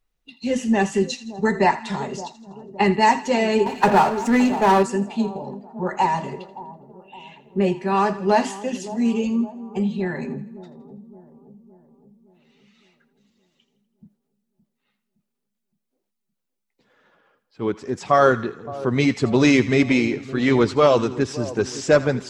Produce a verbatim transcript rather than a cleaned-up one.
his message were baptized. And that day, about three thousand people were added. May God bless this reading and hearing. So it's it's hard for me to believe, maybe for you as well, that this is the seventh